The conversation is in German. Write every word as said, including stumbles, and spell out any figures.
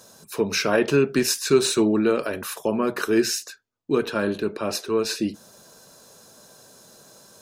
Vom Scheitel bis zur Sohle ein frommer Christ, urteilte Pastor Sieg.